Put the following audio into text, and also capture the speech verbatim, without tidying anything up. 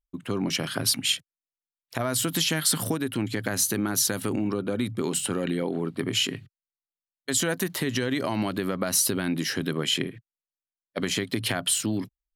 دکتر مشخص میشه. توسط شخص خودتون که قصد مصرف اون رو دارید به استرالیا آورده بشه. به صورت تجاری آماده و بسته‌بندی شده باشه و به شکل کپسول